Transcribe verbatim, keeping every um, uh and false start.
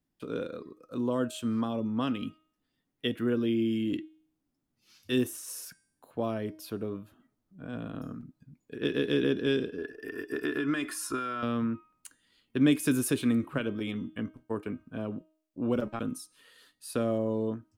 uh, a large amount of money, it really is quite sort of um, it, it, it, it, it makes um, it makes the decision incredibly im- important, uh, whatever happens. So